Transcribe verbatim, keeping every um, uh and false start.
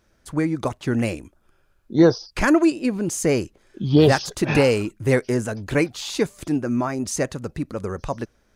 It's where you got your name. Yes. Can we even say yes. that today there is a great shift in the mindset of the people of the Republic?